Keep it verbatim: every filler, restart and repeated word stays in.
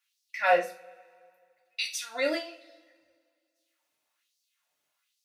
because it's really